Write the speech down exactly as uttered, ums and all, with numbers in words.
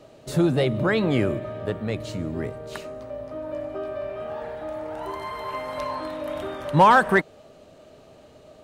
It's who they bring you that makes you rich. Mark